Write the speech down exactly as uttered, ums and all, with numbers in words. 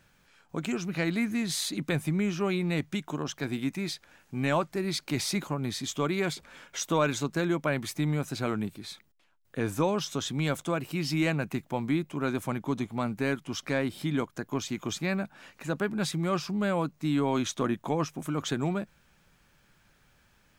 Ο κύριος Μιχαηλίδης, υπενθυμίζω, είναι επίκουρος καθηγητής νεότερης και σύγχρονης ιστορίας στο Αριστοτέλειο Πανεπιστήμιο Θεσσαλονίκης. Εδώ, στο σημείο αυτό, αρχίζει η ένατη εκπομπή του ραδιοφωνικού ντοκιμαντέρ του Sky χίλια οκτακόσια είκοσι ένα και θα πρέπει να σημειώσουμε ότι ο ιστορικός που φιλοξενούμε